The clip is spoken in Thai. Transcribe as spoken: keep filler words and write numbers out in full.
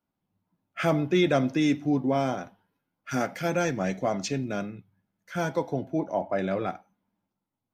ฮัมตี้ดัมตี้พูดว่าหากข้าได้หมายความเช่นนั้นข้าก็คงพูดออกไปแล้วล่ะ